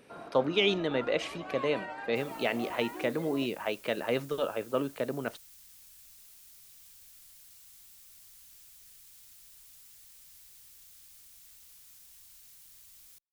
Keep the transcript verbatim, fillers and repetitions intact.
طبيعي ان ما يبقاش فيه كلام، فاهم؟ يعني هيتكلموا ايه؟ هيكل... هيفضل هيفضلوا يتكلموا نفس